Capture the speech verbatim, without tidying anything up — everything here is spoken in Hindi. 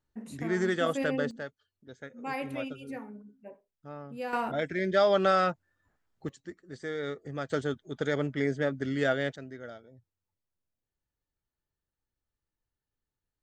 अच्छा, धीरे धीरे तो जाओ, स्टेप फिर बाय स्टेप, जैसे बाय ट्रेन हिमाचल ही से। जाऊंगी मतलब, हाँ, या बाय ट्रेन जाओ, वरना कुछ दि- जैसे हिमाचल से उतरे अपन प्लेन्स में, अब दिल्ली आ गए या चंडीगढ़ आ गए।